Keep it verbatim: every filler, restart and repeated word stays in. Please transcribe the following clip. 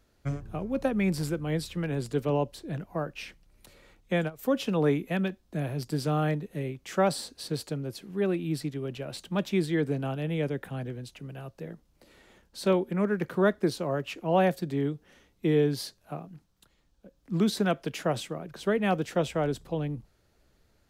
Uh, what that means is that my instrument has developed an arch. And uh, fortunately, Emmett uh, has designed a truss system that's really easy to adjust, much easier than on any other kind of instrument out there. So in order to correct this arch, all I have to do is um, loosen up the truss rod, because right now the truss rod is pulling